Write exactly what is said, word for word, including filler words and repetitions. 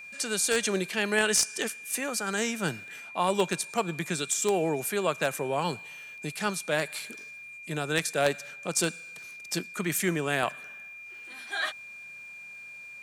To the surgeon when he came around, it's, it feels uneven. Oh, look, it's probably because it's sore or will feel like that for a while. And he comes back, you know, the next day, it's a, it could be a few mil out.